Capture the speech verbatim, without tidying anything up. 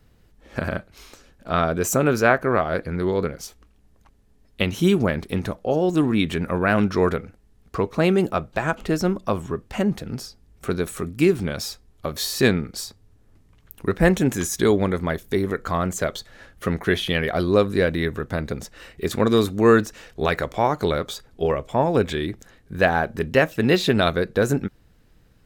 uh, the son of Zechariah in the wilderness. And he went into all the region around Jordan, proclaiming a baptism of repentance for the forgiveness of sins. Repentance is still one of my favorite concepts from Christianity. I love the idea of repentance. It's one of those words like apocalypse or apology that the definition of it doesn't